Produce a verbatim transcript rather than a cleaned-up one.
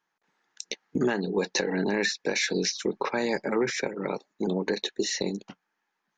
Many veterinary specialists require a referral in order to be seen.